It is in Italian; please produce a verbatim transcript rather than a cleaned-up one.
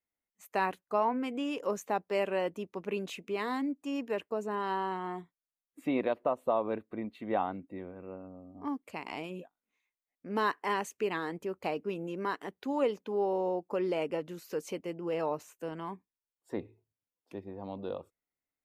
Star comedy o sta per tipo principianti? Per cosa? Sì, in realtà stava per principianti, per... Ok, ma aspiranti, ok, quindi ma tu e il tuo collega, giusto? Siete due host, no? Sì, sì, sì, siamo due host.